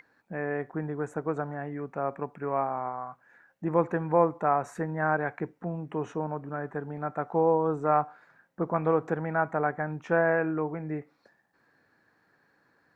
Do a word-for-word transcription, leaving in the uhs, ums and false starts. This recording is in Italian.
e quindi questa cosa mi aiuta proprio a di volta in volta a segnare a che punto sono di una determinata cosa, poi quando l'ho terminata la cancello, quindi